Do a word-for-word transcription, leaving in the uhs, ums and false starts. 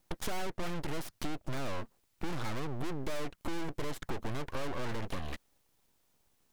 चाय point rusk cake मेळ्ळो, पूण हांवें good diet cold pressed coconut oil order केल्लें.